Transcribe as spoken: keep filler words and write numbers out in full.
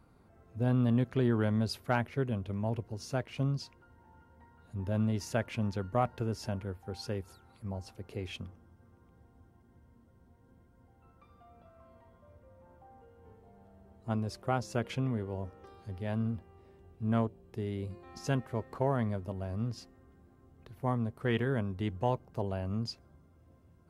Then the nuclear rim is fractured into multiple sections, and then these sections are brought to the center for safe emulsification. On this cross-section, we will again note the central coring of the lens to form the crater and debulk the lens